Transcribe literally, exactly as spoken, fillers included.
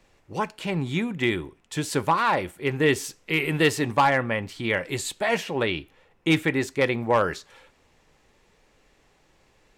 what can you do to survive in this in this environment here, especially if it is getting worse?